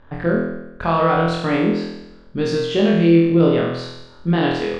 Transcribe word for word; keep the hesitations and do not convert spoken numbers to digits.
Colorado Springs, Missus Genevieve Williams, Manitou.